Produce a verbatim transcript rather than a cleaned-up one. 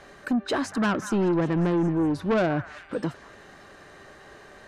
can just about see where the main walls were, but the